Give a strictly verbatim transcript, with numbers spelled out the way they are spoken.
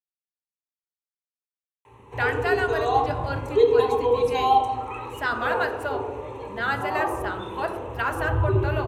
तांकां मरे तुजे अर्थीक परिस्थितीचें सांबाळ मातसो, नाजाल्यार सामकोच त्रासांत पडटलो.